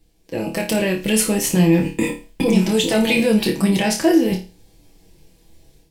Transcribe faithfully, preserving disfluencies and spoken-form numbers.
которое происходит с нами. Нет, вы же там ребенку не рассказываете?